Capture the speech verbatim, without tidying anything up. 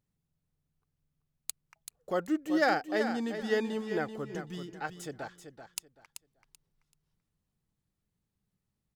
Kwadudu a anyini bi anim na kwadu bi ate da.